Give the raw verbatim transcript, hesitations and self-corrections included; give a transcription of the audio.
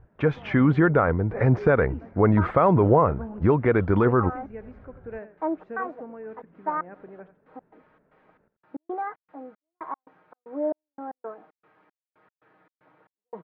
Just choose your diamond and setting. When you've found the one, you'll get it delivered.